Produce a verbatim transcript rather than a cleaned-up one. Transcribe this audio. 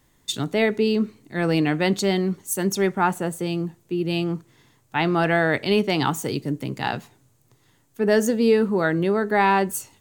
therapy, early intervention, sensory processing, feeding, fine motor, or anything else that you can think of. For those of you who are newer grads,